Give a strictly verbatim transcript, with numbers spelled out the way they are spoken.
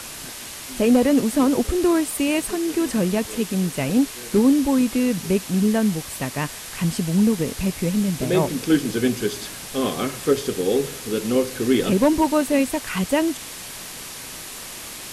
자, 이날은 우선 오픈도어스의 선교 전략 책임자인 론 보이드 맥밀런 목사가 감시 목록을 발표했는데요. 앨범 보고서에서 가장